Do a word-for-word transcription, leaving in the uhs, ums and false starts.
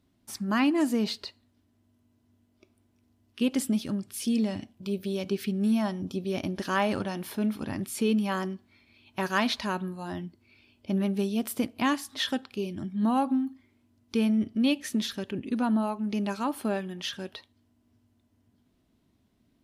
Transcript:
Aus meiner Sicht geht es nicht um Ziele, die wir definieren, die wir in drei oder in fünf oder in zehn Jahren erreicht haben wollen. Denn wenn wir jetzt den ersten Schritt gehen und morgen den nächsten Schritt und übermorgen den darauffolgenden Schritt,